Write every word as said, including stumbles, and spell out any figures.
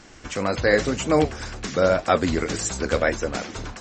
ቸውን አስተያየቶች ነው። በአብይ ርዕስ ዘገባ ይዘናል።